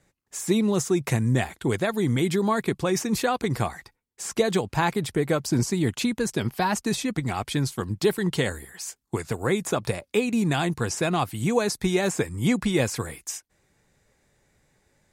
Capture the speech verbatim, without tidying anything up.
Seamlessly connect with every major marketplace and shopping cart. Schedule package pickups and see your cheapest and fastest shipping options from different carriers, with rates up to eighty-nine percent off U S P S and U P S rates.